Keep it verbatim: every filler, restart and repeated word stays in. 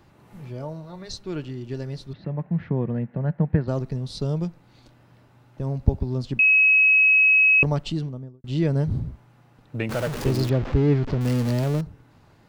Já é uma mistura de, de elementos do samba com choro, né? Então não é tão pesado que nem o samba. Tem um pouco do lance de cromatismo na melodia, né? Bem característico. Coisas de arpejo também nela.